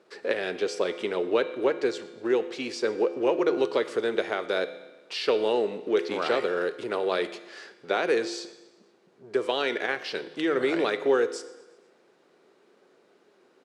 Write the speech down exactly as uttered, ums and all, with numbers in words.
And just like, you know, what, what does real peace and what, what would it look like for them to have that shalom with each right. other? You know, like that is divine action. You know what right. I mean? Like where it's